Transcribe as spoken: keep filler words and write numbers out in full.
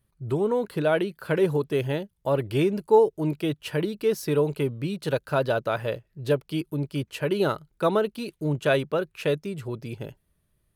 दोनों खिलाड़ी खड़े होते हैं और गेंद को उनके छड़ी के सिरों के बीच रखा जाता है जबकि उनकी छड़ियाँ कमर की ऊंचाई पर क्षैतिज होती हैं।